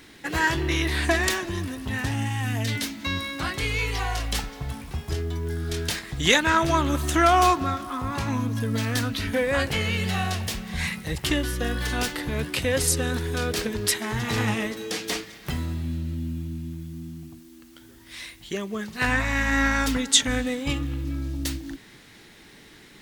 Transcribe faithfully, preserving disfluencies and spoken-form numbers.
And I need her in the night. I need her. Yeah, and I want to throw my arms around her. I need her. And kiss and hug her, kiss and hug her tight. Yeah, when I'm returning